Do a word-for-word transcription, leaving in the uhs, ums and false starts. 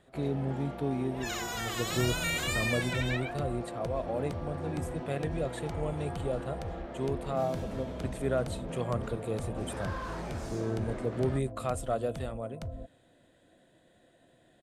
कि मूवी तो ये मतलब जो संभाजी का मूवी था ये छावा, और एक मतलब इसके पहले भी अक्षय कुमार ने किया था जो था मतलब पृथ्वीराज चौहान करके ऐसे कुछ था, तो मतलब वो भी एक खास राजा थे हमारे।